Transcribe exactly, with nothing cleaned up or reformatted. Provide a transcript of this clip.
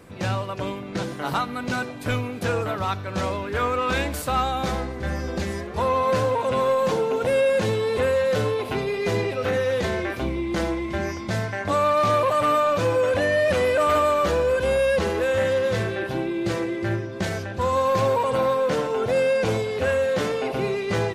Yellow moon, humming a tune to the rock and roll yodeling song. Oh, dee dee dee, oh, dee oh, dee dee, oh, dee.